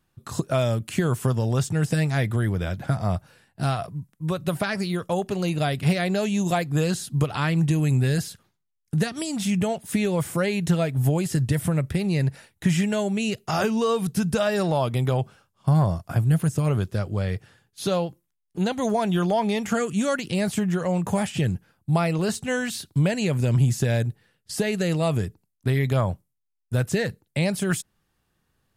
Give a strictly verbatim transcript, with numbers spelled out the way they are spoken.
uh, cure for the listener thing, I agree with that. Uh-uh. Uh, but the fact that you're openly like, hey, I know you like this, but I'm doing this, that means you don't feel afraid to like voice a different opinion, because you know me, I love to dialogue and go, huh, I've never thought of it that way. So number one, your long intro, you already answered your own question. My listeners, many of them, he said, say they love it. There you go. That's it. Answers.